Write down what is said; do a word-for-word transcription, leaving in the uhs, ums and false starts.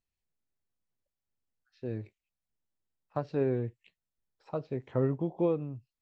사실, 사실, 사실 결국은